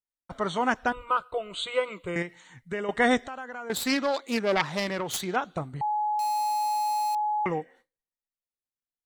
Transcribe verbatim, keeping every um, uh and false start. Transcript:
Las personas están más conscientes de lo que es estar agradecido y de la generosidad también.